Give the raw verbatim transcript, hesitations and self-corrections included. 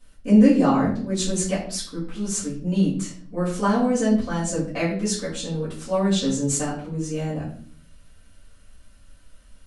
In the yard, which was kept scrupulously neat, were flowers and plants of every description which flourishes in South Louisiana.